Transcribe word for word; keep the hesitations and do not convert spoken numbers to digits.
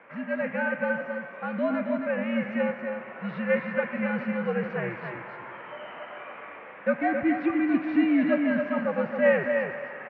De delegadas, a nona Conferência dos Direitos da Criança e do Adolescente. Eu quero pedir um minutinho de atenção para vocês.